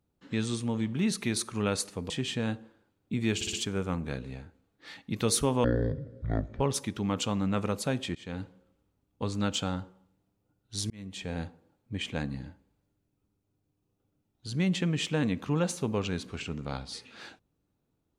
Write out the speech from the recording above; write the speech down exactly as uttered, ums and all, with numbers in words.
Jezus mówi, bliskie jest Królestwo, bójcie się i wierzcie w Ewangelię. I to słowo polski tłumaczone nawracajcie się oznacza zmieńcie myślenie. Zmieńcie myślenie. Królestwo Boże jest pośród was.